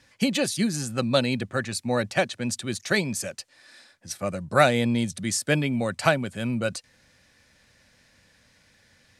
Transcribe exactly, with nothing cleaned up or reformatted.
He just uses the money to purchase more attachments to his train set. His father Brian needs to be spending more time with him, but...